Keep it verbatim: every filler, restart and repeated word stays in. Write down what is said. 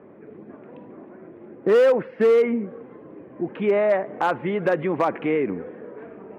Eu sei o que é a vida de um vaqueiro.